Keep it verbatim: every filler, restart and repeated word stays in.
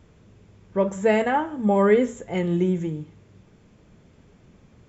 Roxana Morris and Levie